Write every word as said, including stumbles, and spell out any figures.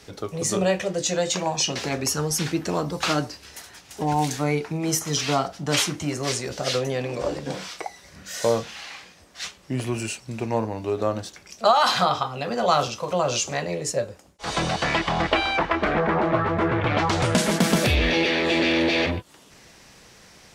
Nisam rekla da će reći loše od tebi, samo sam pitala do kad misliš da si ti izlazio tada u njenim godinama. Pa, izlazio sam do normalno, do jedanaest. Aha, nemoj da lažeš. Koga lažeš, mene ili sebe?